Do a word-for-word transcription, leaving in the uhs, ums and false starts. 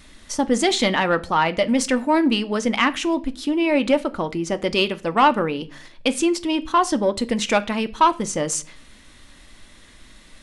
Supposition, I replied, that Mister Hornby was in actual pecuniary difficulties at the date of the robbery, it seems to me possible to construct a hypothesis